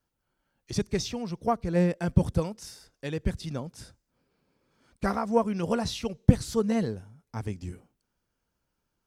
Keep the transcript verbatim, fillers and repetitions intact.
Et cette question, je crois qu'elle est importante, elle est pertinente, car avoir une relation personnelle avec Dieu,